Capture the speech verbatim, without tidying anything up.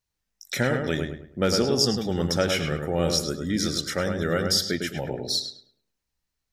Currently, Mozilla's implementation requires that users train their own speech models.